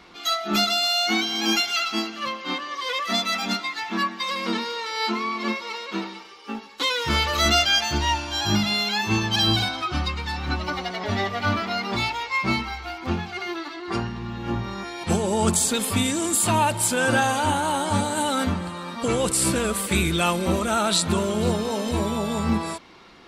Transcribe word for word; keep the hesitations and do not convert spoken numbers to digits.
Poți să fii în sat țăran, poți să fii la oraș domn,